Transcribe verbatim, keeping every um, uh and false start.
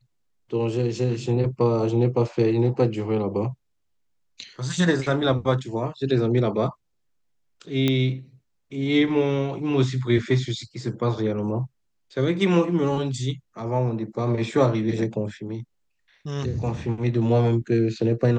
Donc, je, je, je n'ai pas, je n'ai pas fait, je n'ai pas duré là-bas. Parce que j'ai des amis là-bas, tu vois. J'ai des amis là-bas. Et, et ils m'ont ils m'ont aussi briefé sur ce qui se passe réellement. C'est vrai qu'ils m'ont, ils me l'ont dit avant mon départ, mais je suis arrivé, j'ai confirmé. J'ai Hmm. confirmé de moi-même que ce n'est pas une